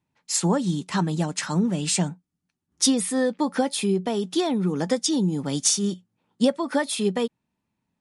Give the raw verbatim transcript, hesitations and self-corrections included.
所以他们要成为圣。祭司不可娶被玷辱了的妓女为妻，也不可娶被